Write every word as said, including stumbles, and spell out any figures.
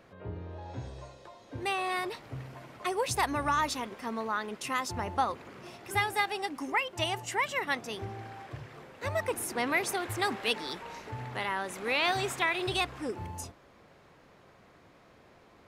Man, I wish that Mirage hadn't come along and trashed my boat, because I was having a great day of treasure hunting. I'm a good swimmer, so it's no biggie, but I was really starting to get pooped.